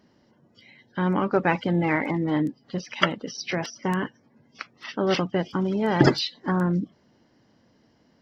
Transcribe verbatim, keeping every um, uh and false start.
Um, I'll go back in there and then just kind of distress that a little bit on the edge. Um,